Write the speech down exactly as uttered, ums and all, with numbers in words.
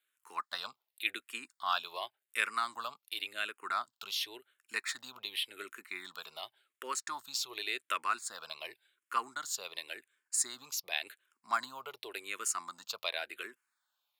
കോട്ടയം, ഇടുക്കി, ആലുവ, എറണാകുളം, ഇരിങ്ങാലക്കുട, തൃശൂർ, ലക്ഷദ്വീപ് ഡിവിഷനുകൾക്ക് കീഴിൽ വരുന്ന പോസ്റ്റ് ഓഫീസുകളിലെ തപാൽ സേവനങ്ങൾ, കൗണ്ടർ സേവനങ്ങൾ, സേവിങ്സ് ബാങ്ക്, മണി ഓർഡർ തുടങ്ങിയവ സംബന്ധിച്ച പരാതികൾ